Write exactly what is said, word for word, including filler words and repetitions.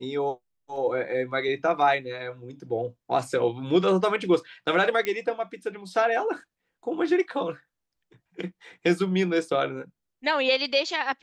e o, o é, Margherita vai, né? É muito bom. Nossa, muda totalmente o gosto. Na verdade, Margherita é uma pizza de mussarela com manjericão, né? Resumindo a história, né? Não, e ele deixa a,